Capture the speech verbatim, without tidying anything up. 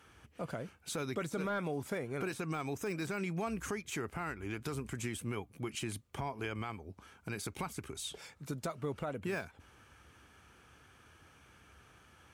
Okay. So the, but it's a mammal thing, isn't But it? It's a mammal thing. There's only one creature, apparently, that doesn't produce milk, which is partly a mammal, and it's a platypus. It's a duck-billed platypus? Yeah.